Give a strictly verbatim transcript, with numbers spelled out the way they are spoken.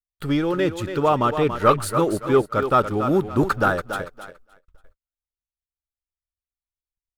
તસવીરોને જીતવા માટે ડ્રગ્સનો ઉપયોગ કરતા જોવું દુઃખદાયક છે.